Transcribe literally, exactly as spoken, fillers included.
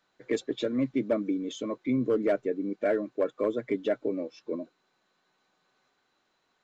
perché specialmente i bambini sono più invogliati ad imitare un qualcosa che già conoscono.